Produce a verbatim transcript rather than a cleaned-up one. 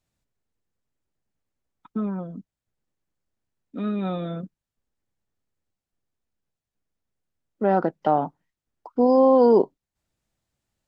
음, 음, 그래야겠다. 그,